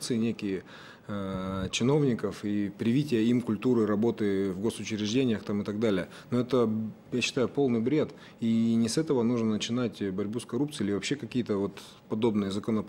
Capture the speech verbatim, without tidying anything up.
некие э, чиновников и привитие им культуры работы в госучреждениях там, и так далее. Но это, я считаю, полный бред. И не с этого нужно начинать борьбу с коррупцией или вообще какие-то вот подобные законопроекты.